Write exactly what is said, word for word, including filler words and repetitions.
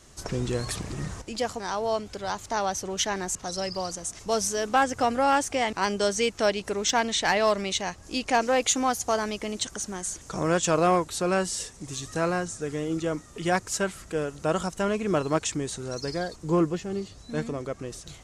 اینجا عکس میگیریم. اینجا خب هوا رفته و از روشن است، فضای باز است. باز بعض کامرا هست که اندازه تاریک روشنش عیار میشه. این کامرایی که شما استفاده میکنید چه قسم است؟ کامرا چهارده مگاپیکسل است، دیجیتال است. دیگه اینجا یک صرف که در هفته نگیری مردمکش میسازه. دیگه گل بشونیش، یک کدام گپ نیست.